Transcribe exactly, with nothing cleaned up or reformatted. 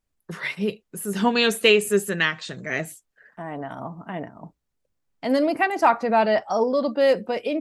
Right. This is homeostasis in action, guys. I know. I know. And then we kind of talked about it a little bit, but in